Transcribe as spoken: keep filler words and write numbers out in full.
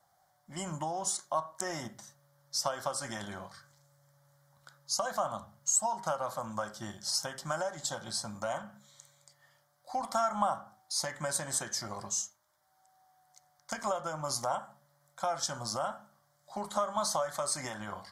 Windows Update sayfası geliyor. Sayfanın sol tarafındaki sekmeler içerisinden kurtarma sekmesini seçiyoruz. Tıkladığımızda karşımıza kurtarma sayfası geliyor.